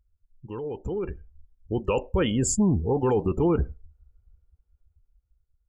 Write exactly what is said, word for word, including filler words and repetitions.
Glåtor. Hun datt på isen og glådde Tor.